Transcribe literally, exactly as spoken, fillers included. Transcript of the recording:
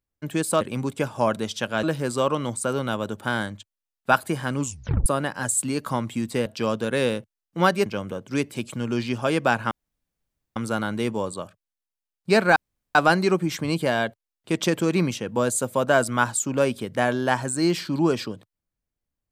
توی سال این بود که هاردش چقدر. هزار و نهصد و نود و پنج وقتی هنوز داستان اصلی کامپیوتر جا داره، اومد یه انجام داد روی تکنولوژی های برهم زننده بازار. یه روندی رو پیش بینی کرد که چطوری میشه با استفاده از محصولایی که در لحظه شروعشون